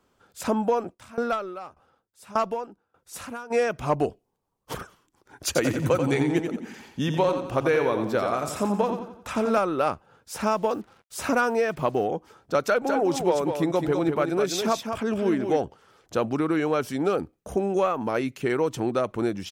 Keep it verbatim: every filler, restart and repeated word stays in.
삼 번 탈랄라, 사 번 사랑의 바보. 자, 일 번 냉면, 이 번 바다의 왕자, 삼 번 탈랄라, 사 번 사랑의 바보. 자, 짧은 건 오십 원, 긴 건 백 원이 빠지는 샵 팔구일공. 자, 무료로 이용할 수 있는 콩과 마이케이로 정답 보내주시기